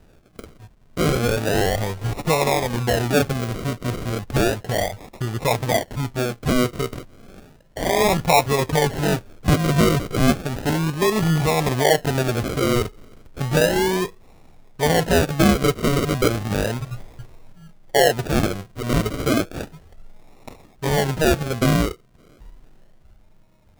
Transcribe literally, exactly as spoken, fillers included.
going on, everybody? Welcome to the People Smith Podcast. Here we talk about people, politics, and popular culture. This is your host, Ethan. Ladies and gentlemen, welcome into the show. Today, we're going to talk about this everybody's men. All the time. We're going to talk about